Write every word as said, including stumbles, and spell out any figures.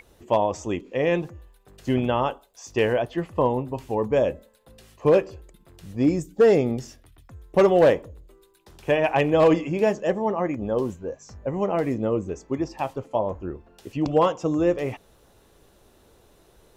fall asleep. And do not stare at your phone before bed. Put these things, put them away. Okay, I know you guys, everyone already knows this. Everyone already knows this. We just have to follow through. If you want to live a